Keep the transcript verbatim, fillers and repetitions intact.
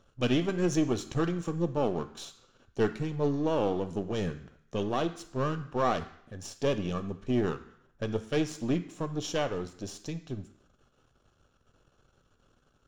But even as he was turning from the bulwarks, there came a lull of the wind, the lights burned bright and steady on the pier, and a face leaped from the shadows, distinct and